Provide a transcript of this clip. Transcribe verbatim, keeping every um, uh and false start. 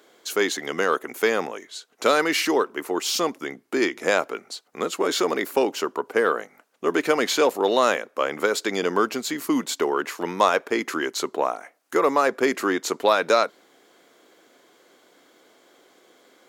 is facing American families. Time is short before something big happens, and that's why so many folks are preparing. They're becoming self-reliant by investing in emergency food storage from My Patriot Supply. Go to my patriot supply dot com.